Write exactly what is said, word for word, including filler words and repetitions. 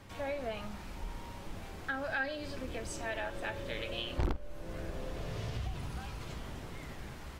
Driving. I'll, I'll usually give shout outs after the game.